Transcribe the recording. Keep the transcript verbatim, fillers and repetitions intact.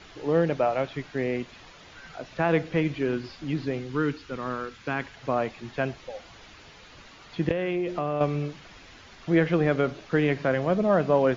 learn about how to create uh, static pages using roots that are backed by Contentful. Today, um, we actually have a pretty exciting webinar. As always,